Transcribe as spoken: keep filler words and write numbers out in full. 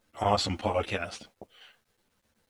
Awesome podcast.